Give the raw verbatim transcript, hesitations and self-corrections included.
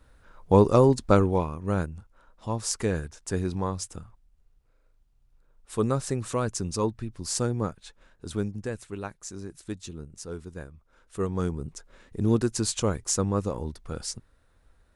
while old Barrois ran, half scared, to his master. For nothing frightens old people so much as when death relaxes its vigilance over them for a moment in order to strike some other old person.